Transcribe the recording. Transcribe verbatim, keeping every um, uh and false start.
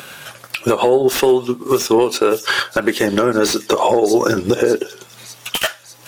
The hole filled with water and became known as the hole in the head.